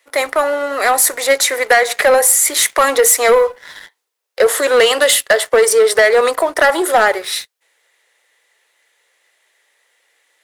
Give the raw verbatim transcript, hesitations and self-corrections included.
O tempo é, um, é uma subjetividade que ela se expande, assim, eu, eu fui lendo as, as poesias dela e eu me encontrava em várias.